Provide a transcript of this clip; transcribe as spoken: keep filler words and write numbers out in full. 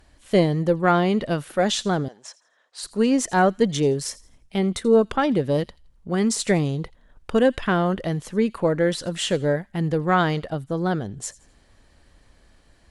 Thin the rind of fresh lemons, squeeze out the juice, and to a pint of it, when strained, put a pound and three quarters of sugar and the rind of the lemons.